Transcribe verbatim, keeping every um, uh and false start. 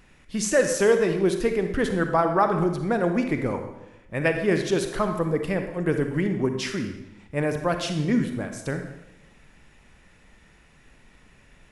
He says, sir, that he was taken prisoner by Robin Hood's men a week ago, and that he has just come from the camp under the greenwood tree, and has brought you news, master.